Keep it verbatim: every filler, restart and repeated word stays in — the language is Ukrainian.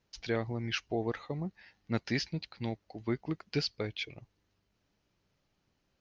застрягла між поверхами, натисніть кнопку «Виклик диспетчера».